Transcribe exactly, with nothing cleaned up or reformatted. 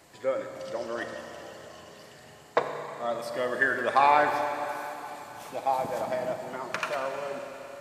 He's done it. Don't drink. All right, let's go over here to the hive. The hive that I had up in Mountain Firewood.